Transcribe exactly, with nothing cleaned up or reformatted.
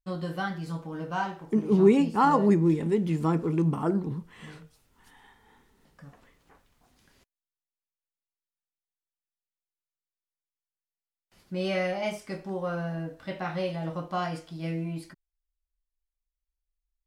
de vin, disons, pour le bal pour que les gens Oui, ah euh... oui, oui, il y avait du vin pour le bal. Oui. D'accord. Mais euh, est-ce que pour euh, préparer là, le repas, est-ce qu'il y a eu... Est-ce que